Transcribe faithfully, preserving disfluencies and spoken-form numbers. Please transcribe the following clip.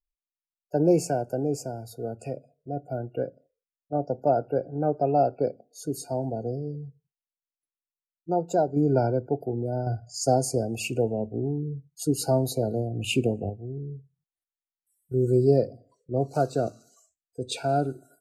တနိစ္စတနိစ္စဆိုတာထက်နတ်ဖန်အတွက်နောက်တစ်ပတ်အတွက်နောက်တစ်လအတွက်ဆုဆောင်းပါတယ်နောက်ကျပြီးလာတဲ့ပုဂ္ဂိုလ်များစားเสียမရှိတော့ပါဘူးဆုဆောင်းเสียလည်းမရှိတော့ပါဘူးလူတွေရဲ့လောဘကြောင့်တခြား